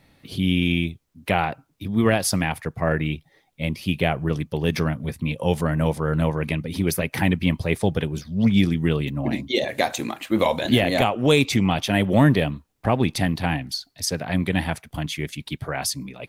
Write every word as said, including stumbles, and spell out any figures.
he got, we were at some after party and he got really belligerent with me over and over and over again, but he was like kind of being playful, but it was really, really annoying. Yeah. It got too much. We've all been there. Yeah, yeah. It got way too much. And I warned him probably ten times. I said, I'm going to have to punch you if you keep harassing me like